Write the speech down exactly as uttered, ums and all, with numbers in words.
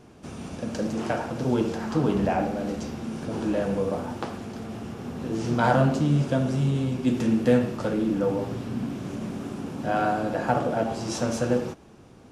تنتلتي كحضر وين تحت وين العالم مالتي كم بالله ينبرع زي مهرمتي كم زي جدا دم قريب لو ده حر أبزي سنسلت